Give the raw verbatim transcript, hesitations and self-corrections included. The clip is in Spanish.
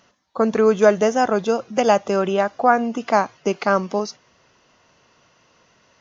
Contribuyó al desarrollo de la teoría cuántica de campos.